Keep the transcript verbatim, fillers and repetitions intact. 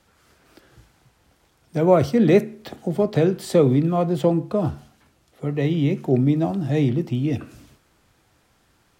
Det var ikke lett å fortelle sauene vi hadde sonka, for de gikk om innan hele tiden.